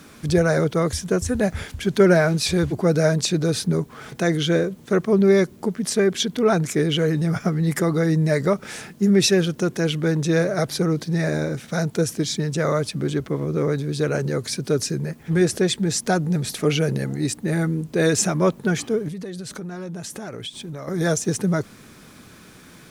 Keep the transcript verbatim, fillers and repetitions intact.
wdzielają tą oksytocynę, przytulając się, układając się do snu. Także proponuję kupić sobie przytulankę, jeżeli nie mam nikogo innego i myślę, że to też będzie absolutnie fantastycznie działać i będzie powodować wydzielanie oksytocyny. My jesteśmy stadnym stworzeniem. Istnieje samotność to widać doskonale na starość. No, ja jestem